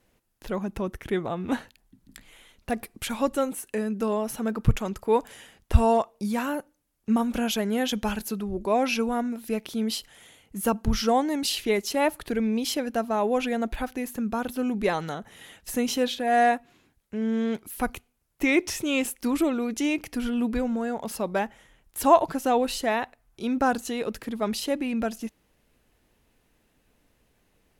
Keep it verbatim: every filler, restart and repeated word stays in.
Trochę to odkrywam. Tak, przechodząc do samego początku, to ja mam wrażenie, że bardzo długo żyłam w jakimś zaburzonym świecie, w którym mi się wydawało, że ja naprawdę jestem bardzo lubiana. W sensie, że mm, faktycznie jest dużo ludzi, którzy lubią moją osobę, co okazało się, im bardziej odkrywam siebie, im bardziej